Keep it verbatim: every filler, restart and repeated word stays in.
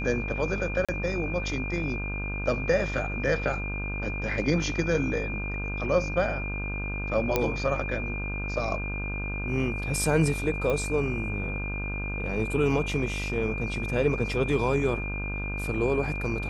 ده انت فاضل لك ثلاث دقايق والماتش ينتهي. طب دافع دافع ما تهاجمش كده ال- خلاص بقى. فالموضوع اه بصراحة كان صعب. امم تحس هانزي فليك اصلا يعني طول الماتش مش ما كانش بيتهيألي ما كانش راضي يغير، فاللي هو الواحد كان متحمس